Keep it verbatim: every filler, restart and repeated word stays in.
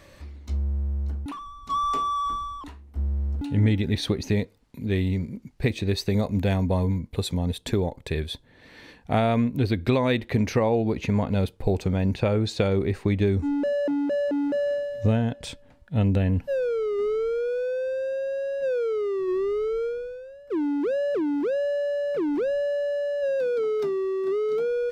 Immediately switch the the pitch of this thing up and down by plus or minus two octaves. Um, there's a glide control which you might know as portamento, so if we do that and then